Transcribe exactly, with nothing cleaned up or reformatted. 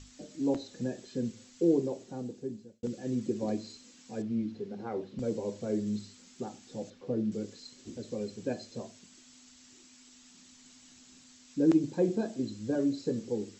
lost connection or not found the printer from any device I've used in the house, mobile phones, laptops, Chromebooks, as well as the desktop. Loading paper is very simple.